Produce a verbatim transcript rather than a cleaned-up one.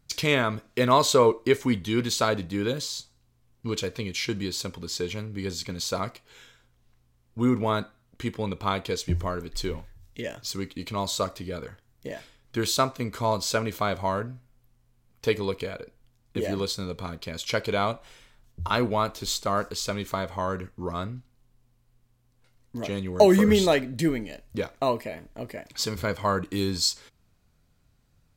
Cam, and also if we do decide to do this, which I think it should be a simple decision because it's going to suck, we would want people in the podcast to be a part of it too. Yeah. So we you can all suck together. Yeah. There's something called seventy-five Hard. Take a look at it if yeah. you're listening to the podcast. Check it out. I want to start a seventy-five Hard run. Right. January Oh, first. You mean like doing it? Yeah. Oh, okay. Okay. seventy-five Hard is